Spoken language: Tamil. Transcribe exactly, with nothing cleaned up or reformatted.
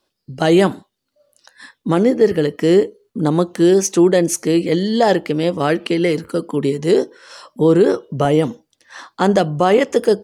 பயம். மனிதர்களுக்கு, நமக்கு, ஸ்டூடெண்ட்ஸ்க்கு எல்லாருக்குமே வாழ்க்கையில் இருக்கக்கூடியது ஒரு பயம். அந்த பயத்துக்கு